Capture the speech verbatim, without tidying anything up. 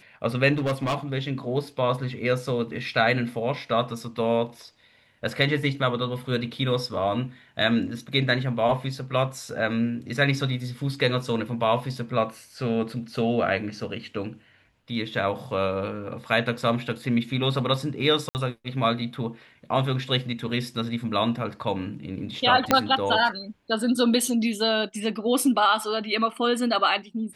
Also wenn du was machen willst in Großbasel, ist eher so die Steinen Vorstadt, also dort, das kenne ich jetzt nicht mehr, aber dort, wo früher die Kinos waren. Ähm, das beginnt eigentlich am Barfüßerplatz, ähm, ist eigentlich so die, diese Fußgängerzone vom Barfüßerplatz zu, zum Zoo eigentlich so Richtung. Die ist ja auch äh, Freitag, Samstag ziemlich viel los, aber das sind eher so, sag ich mal, die, Tu- in Anführungsstrichen, die Touristen, also die vom Land halt kommen in, in die Ja, Stadt, ich die wollte sind gerade dort. sagen, da sind so ein bisschen diese, diese großen Bars oder die immer voll sind, aber eigentlich nie